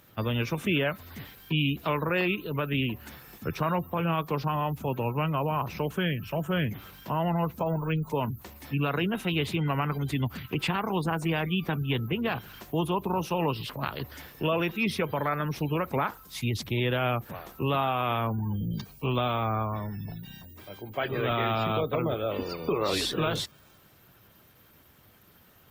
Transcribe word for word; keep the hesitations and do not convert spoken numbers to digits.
a doña Sofia, i el rei va dir, echaros para allá que os hagan fotos, venga, va, Sofi, Sofi, vámonos para un rincón. Y la reina feia així amb la mano como diciendo, echaros hacia allí también, venga, vosotros solos. I esclar, la Letícia parlant amb soltura, clar, si és que era la... la... la companya d'aquell xicot, home, del...